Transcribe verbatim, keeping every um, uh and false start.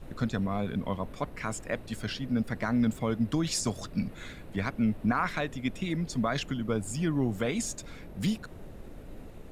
Ihr könnt ja mal in eurer Podcast-App die verschiedenen vergangenen Folgen durchsuchten. Wir hatten nachhaltige Themen, zum Beispiel über Zero Waste. Wie